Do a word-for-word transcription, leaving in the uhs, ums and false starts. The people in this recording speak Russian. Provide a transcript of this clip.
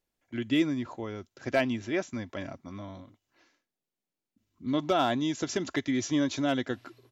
людей на них ходят. Хотя они известные, понятно, но... Ну да, они совсем скатились. Они начинали как